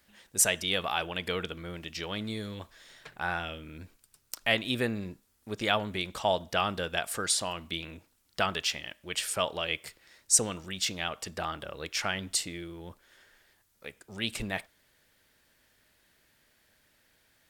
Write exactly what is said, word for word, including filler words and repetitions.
this idea of I want to go to the moon to join you. Um, and even with the album being called Donda, that first song being Donda Chant, which felt like someone reaching out to Donda, like trying to like reconnect.